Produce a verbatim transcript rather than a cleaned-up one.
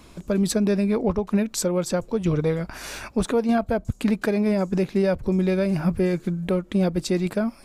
Permission दे देंगे, auto connect server से आपको जोड़ देगा। उसके बाद यहाँ पे आप क्लिक करेंगे, यहाँ पे देख लीजिए आपको मिलेगा यहाँ पे एक डॉट यहाँ पे चेरी का